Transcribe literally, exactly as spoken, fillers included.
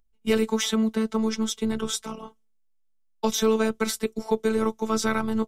jelikož se mu této možnosti nedostalo. Ocelové prsty uchopily Rockova za rameno